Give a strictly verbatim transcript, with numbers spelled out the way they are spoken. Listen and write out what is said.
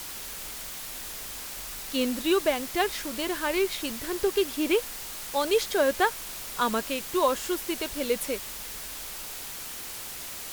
কেন্দ্রীয় ব্যাঙ্কটার সুদের হারের সিদ্ধান্তকে ঘিরে অনিশ্চয়তা আমাকে একটু অস্বস্তিতে ফেলেছে।